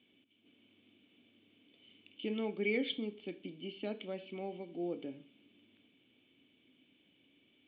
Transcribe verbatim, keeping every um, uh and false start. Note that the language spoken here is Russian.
кино грешница пятьдесят восьмого года